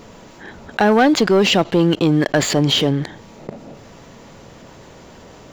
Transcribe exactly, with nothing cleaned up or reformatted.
I want to go shopping in Asuncion.